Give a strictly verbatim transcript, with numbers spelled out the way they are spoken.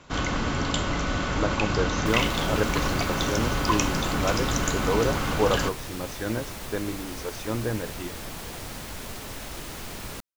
La conversión a representaciones tridimensionales se logra por aproximaciones de minimización de energía.